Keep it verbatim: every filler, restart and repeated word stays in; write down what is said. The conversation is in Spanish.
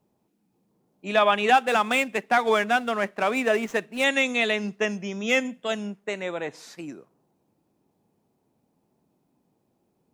y la vanidad de la mente está gobernando nuestra vida, dice, tienen el entendimiento entenebrecido.